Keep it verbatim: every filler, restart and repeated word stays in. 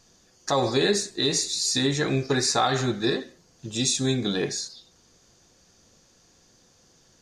Talvez este seja um presságio de? Disse o inglês.